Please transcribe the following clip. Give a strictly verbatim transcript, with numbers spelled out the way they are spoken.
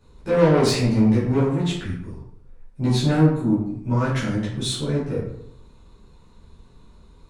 They're always hinting that we are rich people, and it's no good my trying to persuade them.